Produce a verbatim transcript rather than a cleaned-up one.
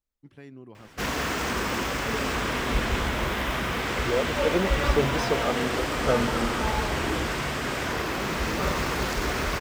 Play nur du hast. Ja, das erinnert mich so ein bisschen an ähm,